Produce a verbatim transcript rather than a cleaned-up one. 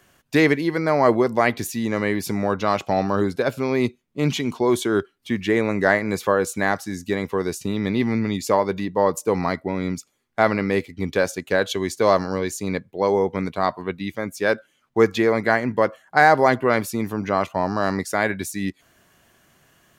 David, even though I would like to see, you know, maybe some more Josh Palmer, who's definitely inching closer to Jalen Guyton as far as snaps he's getting for this team. And even when you saw the deep ball, it's still Mike Williams having to make a contested catch. So we still haven't really seen it blow open the top of a defense yet with Jalen Guyton. But I have liked what I've seen from Josh Palmer. I'm excited to see